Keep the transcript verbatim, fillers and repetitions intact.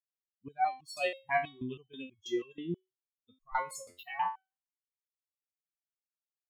without just like having a little bit of agility, the prowess of a cat.